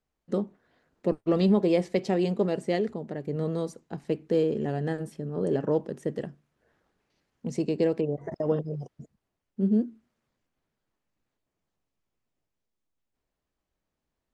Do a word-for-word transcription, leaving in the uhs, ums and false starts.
por lo mismo que ya es fecha bien comercial, como para que no nos afecte la ganancia, ¿no? De la ropa, etcétera. Así que creo que ya está bueno. Ujú.